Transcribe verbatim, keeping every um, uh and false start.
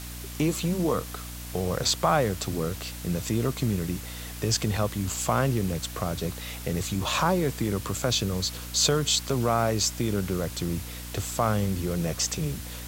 If you work or aspire to work in the theater community, this can help you find your next project. And if you hire theater professionals, search the RISE Theater Directory to find your next team.